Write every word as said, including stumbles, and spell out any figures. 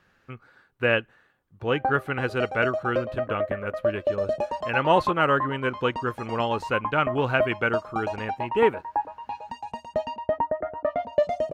that Blake Griffin has had a better career than Tim Duncan. That's ridiculous. And I'm also not arguing that Blake Griffin, when all is said and done, will have a better career than Anthony Davis.